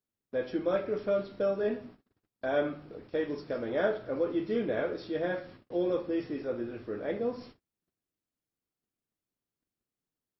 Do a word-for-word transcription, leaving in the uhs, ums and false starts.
Now two microphones built in, um, cables coming out, and what you do now is you have all of these, these are the different angles.